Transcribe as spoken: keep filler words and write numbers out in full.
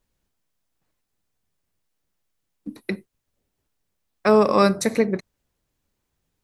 اه اه، انت شكلك